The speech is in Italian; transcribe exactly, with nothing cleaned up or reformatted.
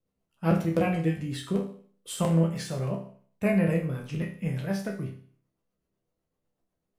Altri brani del disco sono E sarò, Tenera immagine e Resta qui.